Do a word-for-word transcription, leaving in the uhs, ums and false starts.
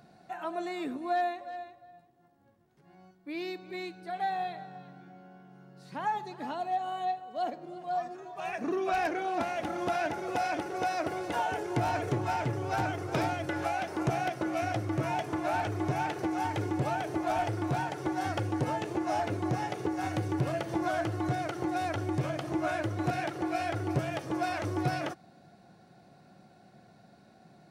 अमली हुए, P P चढ़े, सहज घर आए। वाहिगुरु वाहिगुरु वाहिगुरु वाहिगुरु वाहिगुरु वाहिगुरु वाहिगुरु वाहिगुरु